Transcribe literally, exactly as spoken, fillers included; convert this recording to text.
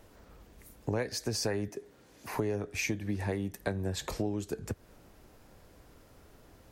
Let's decide where should we hide in this closed